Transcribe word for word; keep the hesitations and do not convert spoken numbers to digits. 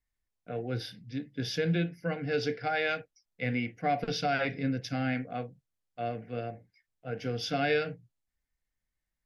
uh, was de descended from Hezekiah, and he prophesied in the time of, of uh, uh, Josiah.